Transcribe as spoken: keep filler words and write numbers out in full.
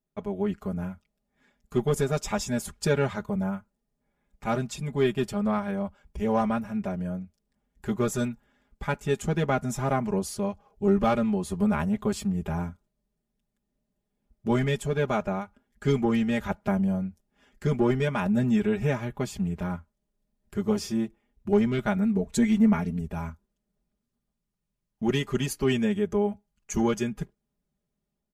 보고 있거나 그곳에서 자신의 숙제를 하거나 다른 친구에게 전화하여 대화만 한다면 그것은 파티에 초대받은 사람으로서 올바른 모습은 아닐 것입니다. 모임에 초대받아 그 모임에 갔다면 그 모임에 맞는 일을 해야 할 것입니다. 그것이 모임을 가는 목적이니 말입니다. 우리 그리스도인에게도 주어진 특